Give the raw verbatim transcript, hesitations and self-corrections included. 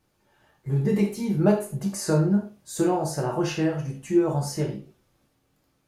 Le détective Matt Dixon se lance à la recherche du tueur en série.